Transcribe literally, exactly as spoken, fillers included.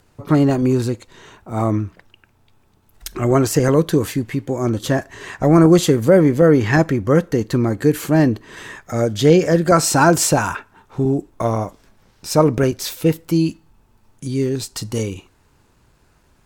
playing that music. Um, I want to say hello to a few people on the chat. I want to wish a very, very happy birthday to my good friend, uh, J. Edgar Salsa, who uh, celebrates fifty years today.